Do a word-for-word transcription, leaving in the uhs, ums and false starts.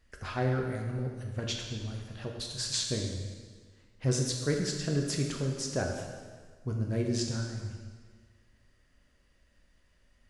The higher animal and vegetable life it helps to sustain has its greatest tendency towards death when the night is dying.